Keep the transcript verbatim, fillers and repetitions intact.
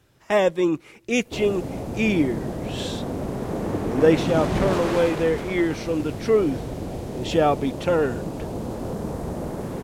having itching ears. And they shall turn away their ears from the truth, and shall be turned